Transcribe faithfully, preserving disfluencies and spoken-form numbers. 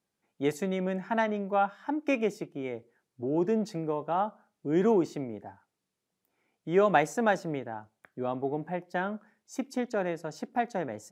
예수님은 하나님과 함께 계시기에 모든 증거가 의로우십니다. 이어 말씀하십니다. 요한복음 팔 장 십칠 절에서 십팔 절 말씀.